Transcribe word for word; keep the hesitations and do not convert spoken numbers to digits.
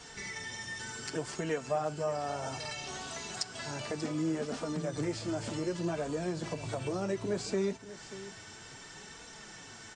eu fui levado à, à academia da família Griffith, na Figueiredo Magalhães, em Copacabana, e comecei